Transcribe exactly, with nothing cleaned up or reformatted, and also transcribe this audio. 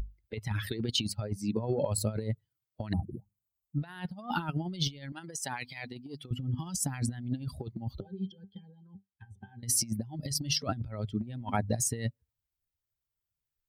به تخریب چیزهای زیبا و آثار هنری. بعدها اقوام ژرمن به سرکردگی توتون‌ها سرزمین‌های خودمختاری ایجاد کردن و از قرن سیزدهم اسمش رو امپراتوری مقدس